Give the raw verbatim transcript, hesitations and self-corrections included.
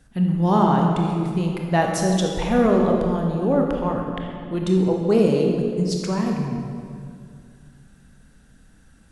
And why do you think that such a peril upon your part would do away with this dragon?